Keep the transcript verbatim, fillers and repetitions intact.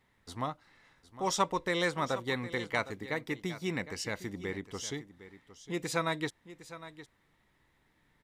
Πόσα αποτελέσματα βγαίνουν τελικά θετικά και τι γίνεται σε αυτή την περίπτωση για τις ανάγκες